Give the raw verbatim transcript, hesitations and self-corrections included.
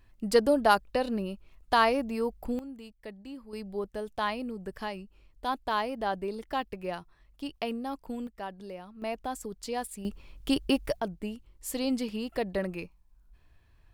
ਜਦੋਂ ਡਾਕਟਰ ਨੇ ਤਾਏ ਦਿਓ ਖੂਨ ਦੀ ਕੱਢੀ ਹੋਈ ਬੋਤਲ ਤਾਏ ਨੂੰ ਦਿਖਾਈ ਤਾਂ ਤਾਏ ਦਾ ਦਿਲ ਘਟ ਗਿਆ ਕੀ ਏਨਾ ਖੂਨ ਕੱਢ ਲਿਆ ਮੈਂ ਤਾਂ ਸੋਚਿਆ ਸੀ ਕੀ ਇਕ ਅੱਧੀ ਸਰਿੰਜ ਹੀ ਕੱਢਣਗੇ.